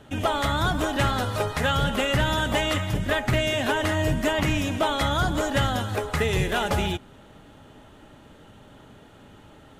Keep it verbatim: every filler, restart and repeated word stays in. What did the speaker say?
बावरा राधे राधे रटे हर घड़ी बावरा तेरा दी